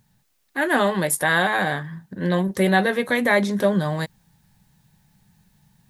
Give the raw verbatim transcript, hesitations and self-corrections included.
Ah, não, mas tá. Não tem nada a ver com a idade, então não. É